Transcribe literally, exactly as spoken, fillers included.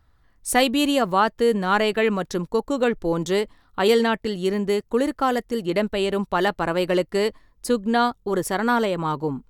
சைபீரிய வாத்து, நாரைகள் மற்றும் கொக்குகள் போன்று அயல்நாட்டில் இருந்து குளிர்காலத்தில் இடம்பெயரும் பல பறவைகளுக்கு சுக்னா ஒரு சரணாலயமாகும்.